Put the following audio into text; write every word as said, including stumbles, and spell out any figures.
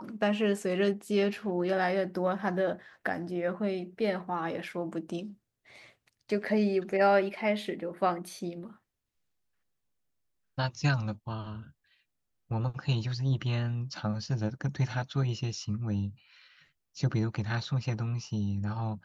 但是随着接触越来越多，他的感觉会变化也说不定，就可以不要一开始就放弃嘛。那这样的话，我们可以就是一边尝试着跟对他做一些行为，就比如给他送些东西，然后